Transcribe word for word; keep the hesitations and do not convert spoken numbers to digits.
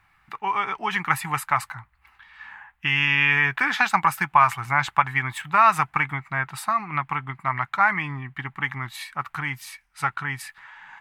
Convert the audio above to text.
Очень красивая сказка. И ты решаешь там простые пазлы, знаешь, подвинуть сюда, запрыгнуть на это сам, напрыгнуть нам на камень, перепрыгнуть, открыть, закрыть.